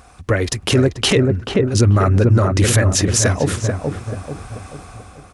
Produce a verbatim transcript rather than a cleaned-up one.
Brave to kill a kitten as a man that non-defensive self.